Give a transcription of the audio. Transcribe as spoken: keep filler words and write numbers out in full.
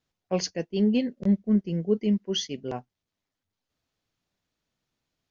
Els que tinguin un contingut impossible.